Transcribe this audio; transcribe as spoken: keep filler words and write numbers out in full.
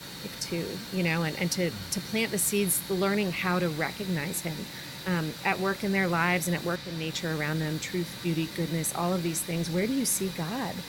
too, you know, and, and to, to plant the seeds, learning how to recognize him um, at work in their lives and at work in nature around them, truth, beauty, goodness, all of these things. Where do you see God?